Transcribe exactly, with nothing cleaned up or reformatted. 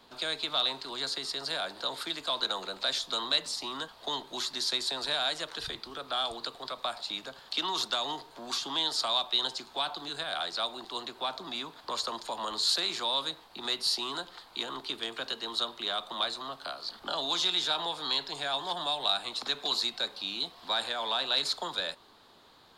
que é o equivalente hoje a seiscentos reais. Então, o filho de Caldeirão Grande está estudando medicina com um custo de seiscentos reais e a prefeitura dá outra contrapartida que nos dá um custo mensal apenas de quatro mil reais, algo em torno de quatro mil. Nós estamos formando seis jovens em medicina e ano que vem pretendemos ampliar com mais uma casa. Não, hoje eles já movimentam em real normal lá. A gente deposita aqui, vai real lá e lá eles convertem.